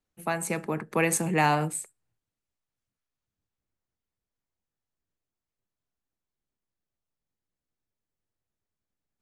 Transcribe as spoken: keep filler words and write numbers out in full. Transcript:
infancia por, por esos lados.